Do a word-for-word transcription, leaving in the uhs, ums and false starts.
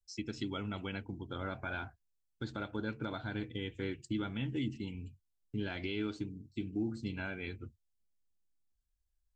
necesitas igual una buena computadora para, pues, para poder trabajar eh, efectivamente y sin, sin lagueos, sin, sin bugs ni nada de eso.